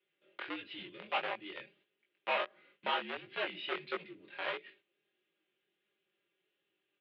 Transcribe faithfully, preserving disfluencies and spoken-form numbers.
科技文化亮点。二、马云再现政治舞台。